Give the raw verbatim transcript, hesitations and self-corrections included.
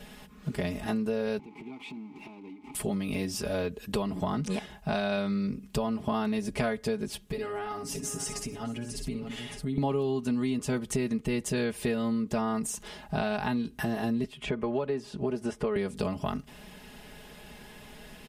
Okay, and the, the production uh, that you're performing is uh, Don Juan. Yeah. Um, Don Juan is a character that's been around since the sixteen hundreds. It's been remodeled and reinterpreted in theatre, film, dance, uh, and, and and literature. But what is what is the story of Don Juan?